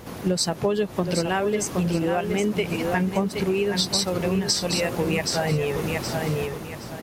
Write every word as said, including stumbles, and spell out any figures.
Los apoyos controlables individualmente están construidos sobre una sólida cubierta de nieve.